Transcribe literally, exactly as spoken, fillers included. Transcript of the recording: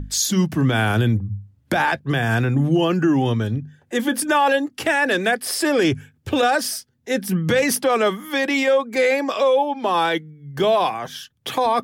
Superman and Batman and Wonder Woman. If it's not in canon, that's silly. Plus, it's based on a video game? Oh my gosh. Talk